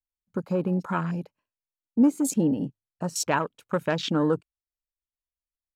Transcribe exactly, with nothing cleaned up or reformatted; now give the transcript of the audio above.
deprecating pride. Missus Heaney, a stout professional look